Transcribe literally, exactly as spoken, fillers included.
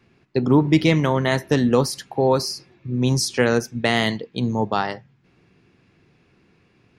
The group became known as the Lost Cause Minstrels Band in Mobile.